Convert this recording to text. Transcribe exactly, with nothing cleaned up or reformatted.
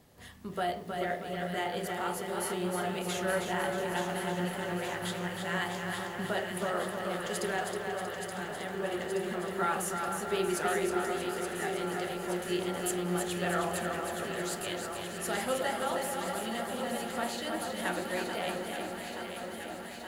But, but you know, that is possible, so you want to make sure that you're not going to have any kind of reaction like that. But for you know, just about everybody that we've come across, the babies are able to use it without any difficulty, and it's a much better alternative for your skin. So I hope that helps. Let me know if you have any questions. Have a great day.